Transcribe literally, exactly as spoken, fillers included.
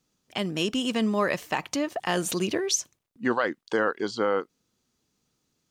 and maybe even more effective as leaders? You're right. There is a